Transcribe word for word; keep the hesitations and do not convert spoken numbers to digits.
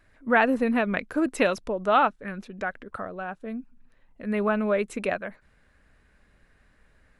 "Rather than have my coattails pulled off," answered Doctor Carr, laughing, and they went away together.